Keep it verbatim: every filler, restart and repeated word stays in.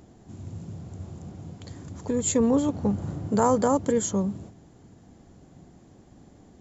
включи музыку дал дал пришел